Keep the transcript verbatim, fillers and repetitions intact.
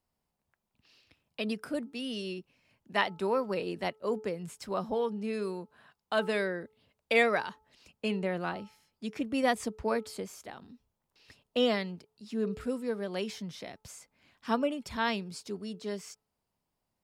And you could be that doorway that opens to a whole new other era in their life. You could be that support system. And you improve your relationships. How many times do we just